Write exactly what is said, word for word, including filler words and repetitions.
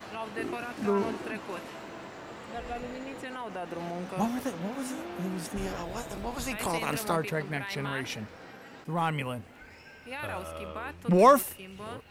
L-au decorat ca anul trecut. Dar la luminițe n-au dat drumul încă. What were they? What was it? It was the uh, what? What was he called on Star Trek Next Generation? The Romulan. Iar au schimbat. Worf?